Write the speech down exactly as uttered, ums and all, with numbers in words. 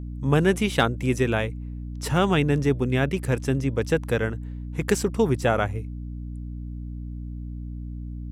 मन जी शांतीअ जे लाइ छह महीननि जे बुनियादी ख़र्चनि जी बचत करणु हिकु सुठो वीचारु आहे।